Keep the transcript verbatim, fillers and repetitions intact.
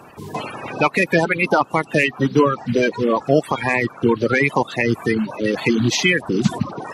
Nou kijk, we hebben niet de apartheid die door de uh, overheid, door de regelgeving uh, geïnitieerd is.